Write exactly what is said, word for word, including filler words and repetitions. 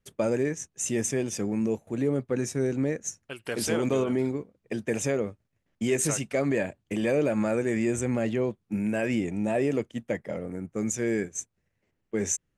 padres, si es el segundo julio, me parece, del mes, El el tercero, segundo creo. domingo, el tercero. Y ese sí Exacto. cambia. El Día de la Madre, diez de mayo, nadie, nadie lo quita, cabrón. Entonces, pues